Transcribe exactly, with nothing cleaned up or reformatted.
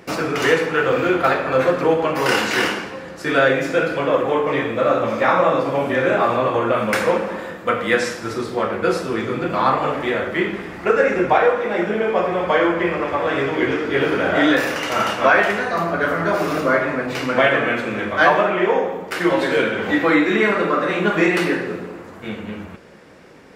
Base bullet வந்து collect பண்ணதுக்கு throw பண்ற ஒரு விஷயம். சில இன்சிடென்ட்ஸ் மட்டும் அவர் கோட் பண்ணியிருந்தாரு, அது நம்ம கேமராவில் சொல்ல முடியாது, அதனால ஹோல்ட் ஆன் பண்றோம். But yes this is what it is. இது வந்து நார்மல் டிஆர்பி. பிரதர் இது பயோட்டின், இதுவுமே பார்த்தீங்கன்னா பயோட்டின் அந்த மாதிரிலாம் எதுவும் எழுது எழுதல இல்ல. பயோட்டினா நம்ம டெஃபினட்டா உங்களுக்கு பயோட்டின் மென்ஷன் பண்ணி பயோட்டின் மென்ஷன் பண்ணிருக்காங்க. கவர்லயோ டியூப்ஸ்ல இருக்கு. இப்போ இதுலயே வந்து பார்த்தீங்கன்னா இன்னும் வேரியன்ட் இருக்கு.